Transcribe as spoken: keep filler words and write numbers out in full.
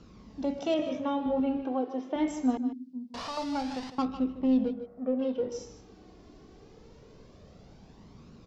The case is now moving towards assessment into how much the park should pay the damages.